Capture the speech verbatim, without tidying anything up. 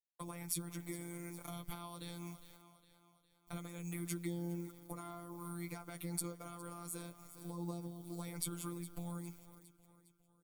A Lancer, a Dragoon, a Paladin, and I made a new Dragoon when I re got back into it, but I realized that low-level Lancer is really boring.